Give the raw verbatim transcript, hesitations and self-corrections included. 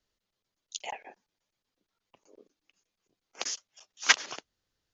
error.